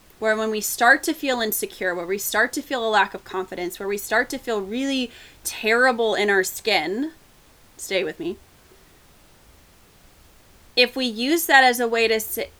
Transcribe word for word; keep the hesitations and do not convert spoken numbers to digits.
where when we start to feel insecure, where we start to feel a lack of confidence, where we start to feel really terrible in our skin, stay with me, if we use that as a way to